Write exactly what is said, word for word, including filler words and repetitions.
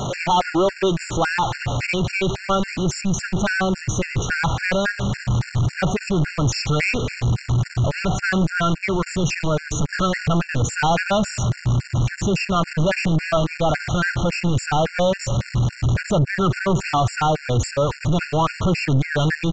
have real big flat pancake ones you see sometimes, say trap at them. That's if you're going straight. A lot of times down here we're fishing where there's some current coming to the side of us. Fishing on possession bar and you got a current pushing you sideways. It's a bigger profile sideways, so it's going to want to push your gear underneath